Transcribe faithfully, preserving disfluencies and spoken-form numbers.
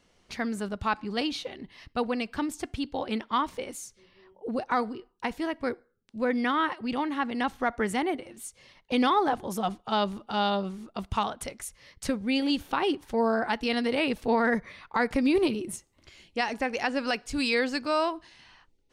in terms of the population. But when it comes to people in office, are we, I feel like we're, we're not, we don't have enough representatives in all levels of, of, of, of politics to really fight for, at the end of the day, for our communities. Yeah, exactly. As of like two years ago,